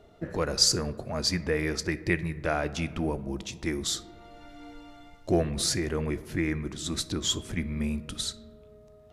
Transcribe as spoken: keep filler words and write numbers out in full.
o coração com as ideias da eternidade e do amor de Deus. Como serão efêmeros os teus sofrimentos,